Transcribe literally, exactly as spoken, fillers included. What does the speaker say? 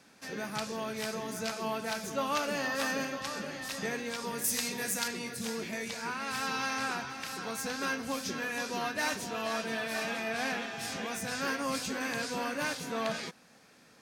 به هوای روز عادت داره گریه و سینه زنی تو هیئت واسه من حکم عبادت داره واسه من حکم عبادت داره